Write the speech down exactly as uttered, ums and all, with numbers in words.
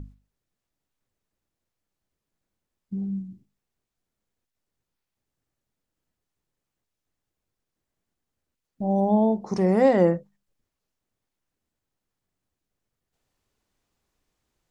음, 어, 그래.